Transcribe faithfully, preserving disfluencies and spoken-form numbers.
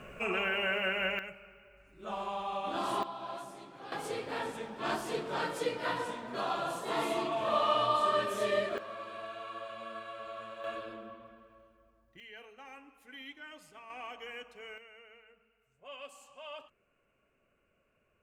Landflieger sagete, was hat